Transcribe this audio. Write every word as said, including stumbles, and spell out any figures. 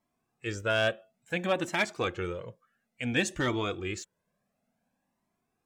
is that, think about the tax collector, though. In this parable, at least,